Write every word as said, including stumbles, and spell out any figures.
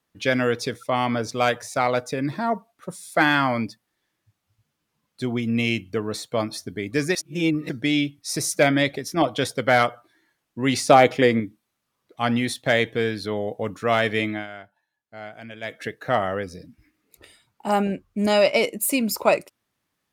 generative farmers like Salatin, how profound do we need the response to be? Does this need to be systemic? It's not just about recycling our newspapers or, or driving a, uh, an electric car, is it? Um, no, it, it seems quite